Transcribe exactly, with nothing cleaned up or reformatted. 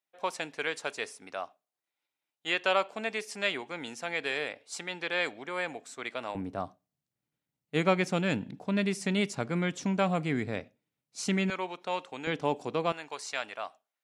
퍼센트를 차지했습니다. 이에 따라 코네디슨의 요금 인상에 대해 시민들의 우려의 목소리가 나옵니다. 일각에서는 코네디슨이 자금을 충당하기 위해 시민으로부터 돈을 더 걷어가는 것이 아니라